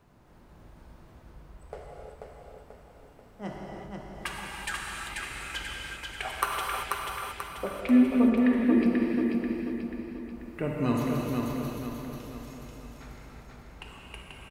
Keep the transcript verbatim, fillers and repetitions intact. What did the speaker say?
Don't move, don't move.